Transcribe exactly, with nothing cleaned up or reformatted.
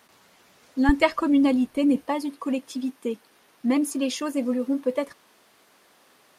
L'intercommunalité n'est pas une collectivité, même si les choses évolueront peut-être.